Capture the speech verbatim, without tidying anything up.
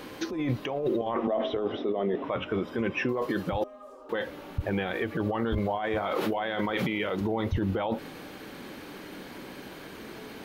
Basically, you don't want rough surfaces on your clutch because it's going to chew up your belt quick. And uh, if you're wondering why uh, why I might be uh, going through belt